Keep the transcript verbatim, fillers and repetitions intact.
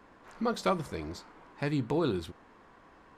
Amongst other things, heavy boilers